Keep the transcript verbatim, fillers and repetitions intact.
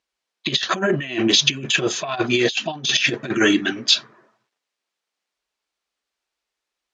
His current name is due to a five-year sponsorship agreement.